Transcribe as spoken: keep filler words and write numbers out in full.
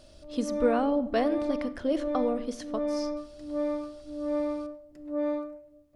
His brow bent like a cliff over his thoughts.